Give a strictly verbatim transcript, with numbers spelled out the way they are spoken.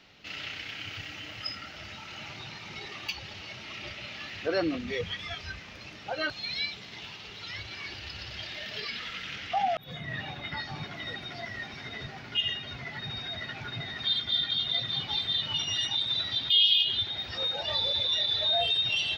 Keren nunggu. Ada.